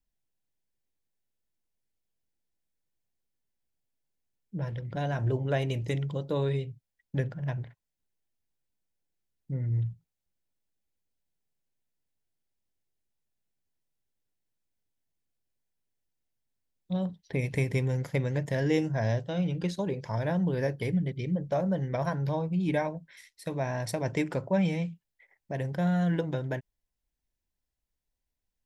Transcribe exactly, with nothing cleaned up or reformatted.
Bà đừng có làm lung lay niềm tin của tôi. Đừng có làm. Ừ. Ờ, thì thì thì mình thì mình có thể liên hệ tới những cái số điện thoại đó, người ta chỉ mình địa điểm mình tới mình bảo hành thôi, cái gì đâu. Sao bà sao bà tiêu cực quá vậy? Bà đừng có lung bà, bà